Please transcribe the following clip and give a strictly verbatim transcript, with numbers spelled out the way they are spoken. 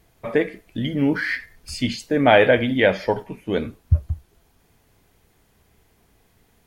batek Linux sistema eragilea sortu zuen.